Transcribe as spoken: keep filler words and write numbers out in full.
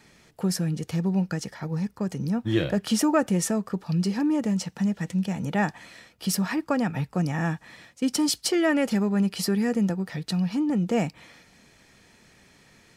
고소 이제 대법원까지 가고 했거든요. 예. 그러니까 기소가 돼서 그 범죄 혐의에 대한 재판을 받은 게 아니라 기소할 거냐 말 거냐. 이천십칠 년에 대법원이 기소를 해야 된다고 결정을 했는데